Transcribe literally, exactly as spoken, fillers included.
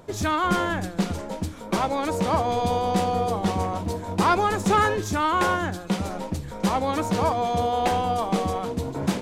Sunshine, I want a star. I want a sunshine, I want a star.